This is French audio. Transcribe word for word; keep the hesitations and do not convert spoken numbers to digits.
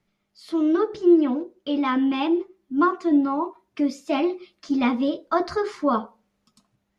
Son opinion est la même maintenant que celle qu'il avait autrefois.